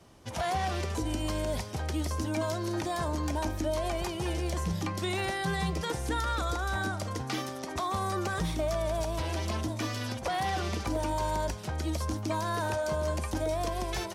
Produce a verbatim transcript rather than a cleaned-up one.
Where a tear used to run down my face, feeling the sun on my head. Where a cloud used to follow and stay.